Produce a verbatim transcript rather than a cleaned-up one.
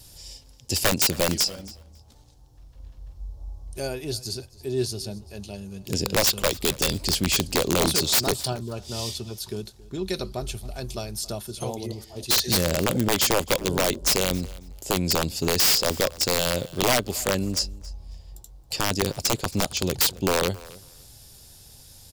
defense event. Yeah, it is the it is the endline event. Is it? That's quite good then, because we should get loads of stuff. It's time right now, so that's good. We'll get a bunch of endline stuff as well. When yeah, let me make sure I've got the right um, things on for this. I've got uh, Reliable Friend, Cardio. I take off Natural Explorer.